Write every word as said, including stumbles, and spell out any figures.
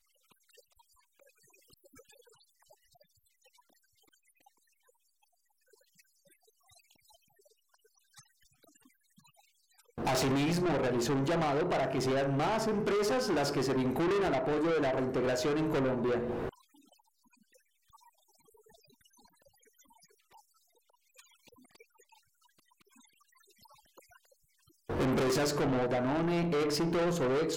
Asimismo, realizó un llamado para que sean más empresas las que se vinculen al apoyo de la reintegración en Colombia. Empresas como Danone, Éxito, Sodexo,